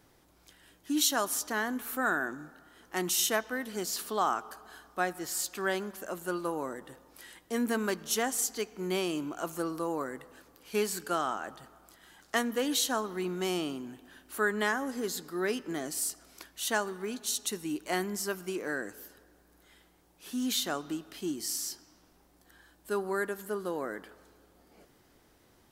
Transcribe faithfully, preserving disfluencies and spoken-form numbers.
He shall stand firm and shepherd his flock by the strength of the Lord, in the majestic name of the Lord, his God. And they shall remain, for now his greatness shall reach to the ends of the earth. He shall be peace. The word of the Lord.